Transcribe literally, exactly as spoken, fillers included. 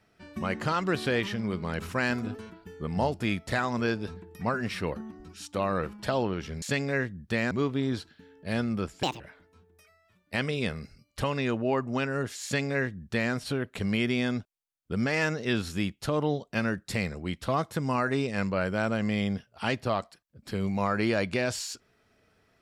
My conversation with my friend, the multi-talented Martin Short, star of television, singer, dance, movies, and the theater. Emmy and Tony Award winner, singer, dancer, comedian. The man is the total entertainer. We talked to Marty, and by that I mean I talked to Marty, I guess.